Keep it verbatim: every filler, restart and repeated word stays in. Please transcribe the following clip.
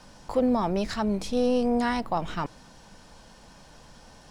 คุณหมอมีคำที่ง่ายกว่าค่ะ